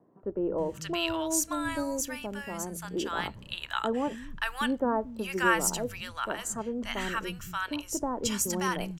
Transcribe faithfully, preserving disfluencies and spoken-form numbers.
to be all to be all smiles, rainbows, and sunshine either. I want, I want you guys to you guys realise that having fun, that having fun is just about enjoyment.